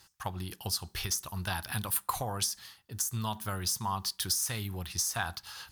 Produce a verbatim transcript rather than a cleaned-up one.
probably also pissed on that. And of course, it's not very smart to say what he said,